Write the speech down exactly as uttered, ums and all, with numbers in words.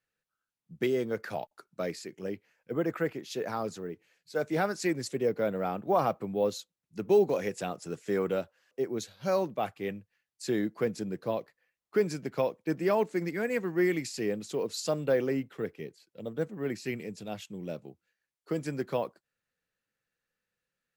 being a cock, basically. A bit of cricket shithousery. So if you haven't seen this video going around, what happened was the ball got hit out to the fielder. It was hurled back in to Quinton de Kock. Quinton de Kock did the old thing that you only ever really see in sort of Sunday league cricket, and I've never really seen it international level. Quinton de Kock